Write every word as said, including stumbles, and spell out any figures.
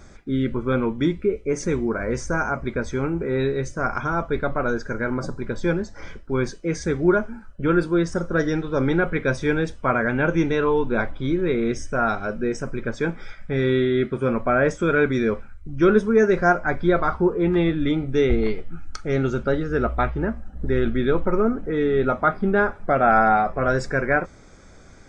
Y pues bueno, vi que es segura. Esta aplicación, esta ajá, A P K para descargar más aplicaciones, pues es segura. Yo les voy a estar trayendo también aplicaciones para ganar dinero de aquí, de esta, de esta aplicación. Eh, pues bueno, para esto era el video. Yo les voy a dejar aquí abajo en el link de... en los detalles de la página, del video, perdón, eh, la página para, para descargar